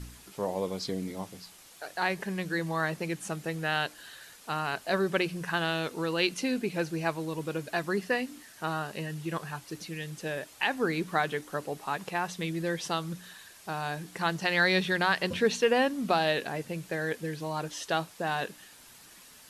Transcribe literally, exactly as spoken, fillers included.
for all of us here in the office. I couldn't agree more. I think it's something that uh, everybody can kind of relate to because we have a little bit of everything. Uh, and you don't have to tune into every Project Purple podcast. Maybe there's some uh, content areas you're not interested in, but I think there there's a lot of stuff that